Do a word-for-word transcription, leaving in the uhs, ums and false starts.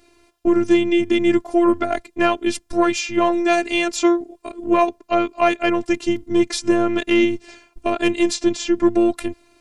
What do they need? They need a quarterback. Now, is Bryce Young that answer? Uh, well, uh, I, I don't think he makes them a uh, an instant Super Bowl contender.